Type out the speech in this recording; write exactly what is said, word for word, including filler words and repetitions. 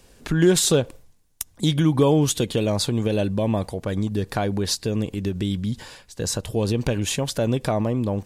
Plus euh, Igloo Ghost qui a lancé un nouvel album en compagnie de Kai Weston et de Baby. C'était sa troisième parution cette année quand même, donc